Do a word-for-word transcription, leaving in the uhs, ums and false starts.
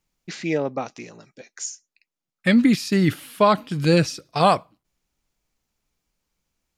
you feel about the Olympics? N B C fucked this up.